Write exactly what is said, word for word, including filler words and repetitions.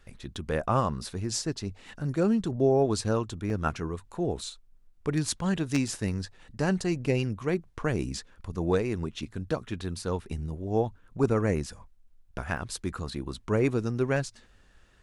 to bear arms for his city, and going to war was held to be a matter of course. But in spite of these things, Dante gained great praise for the way in which he conducted himself in the war with Arezzo, perhaps because he was braver than the rest,